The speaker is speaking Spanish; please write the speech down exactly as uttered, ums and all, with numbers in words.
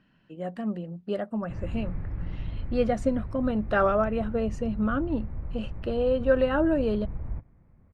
ella también viera como ese ejemplo. Y ella sí nos comentaba varias veces, mami, es que yo le hablo y ella